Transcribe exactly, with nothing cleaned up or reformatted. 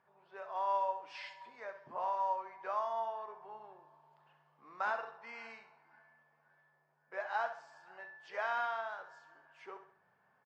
روز آشتی پایدار بود، مردی به عزم جزم چو